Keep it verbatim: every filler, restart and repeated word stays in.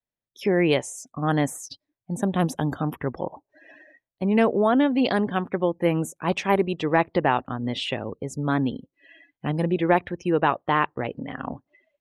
curious, honest, and sometimes uncomfortable. And you know, one of the uncomfortable things I try to be direct about on this show is money. And I'm going to be direct with you about that right now.